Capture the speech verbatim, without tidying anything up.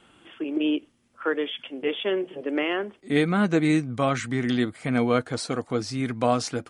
meet Kurdish conditions and demands. ئێمە دەبێت باش بیری لێ بکەنەوە کە سەرۆکوەزیر باس لە